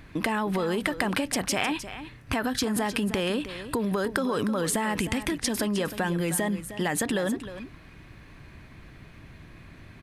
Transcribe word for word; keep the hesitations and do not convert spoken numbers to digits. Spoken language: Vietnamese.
cao với các cam kết chặt chẽ. Theo các chuyên gia kinh tế, cùng với cơ hội mở ra thì thách thức cho doanh nghiệp và người dân là rất lớn.